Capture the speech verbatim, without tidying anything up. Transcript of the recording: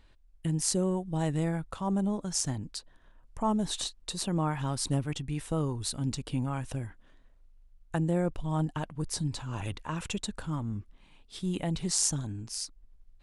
and so by their communal assent promised to Sir Marhaus never to be foes unto King Arthur. And thereupon at Whitsuntide, after to come, he and his sons,